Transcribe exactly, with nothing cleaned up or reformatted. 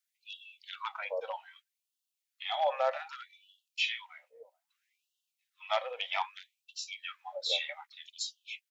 Kırma kayıtları oluyor. E ama onlarda da bir şey oluyor. Onlarda da bir yanlış. İkisinin yanlış şey var. Tehlikesi var.